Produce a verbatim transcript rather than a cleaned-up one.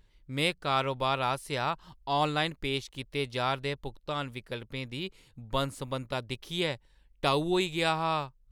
में कारोबार आसेआ ऑनलाइन पेश कीते जा 'रदे भुगतान विकल्पें दी बन्न-सबन्नता दिक्खियै टऊ होई गेआ हा।